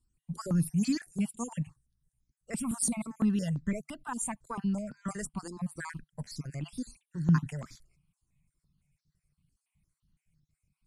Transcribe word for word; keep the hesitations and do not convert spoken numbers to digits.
puedo decidir y esto, bueno, eso funciona muy bien. Pero ¿qué pasa cuando no les podemos dar opción de elegir? Uh-huh. ¿A qué voy?